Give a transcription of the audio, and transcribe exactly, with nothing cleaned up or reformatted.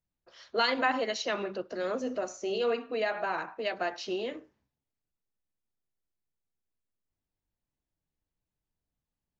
Lá em Barreiras tinha muito trânsito, assim, ou em Cuiabá? Cuiabá tinha?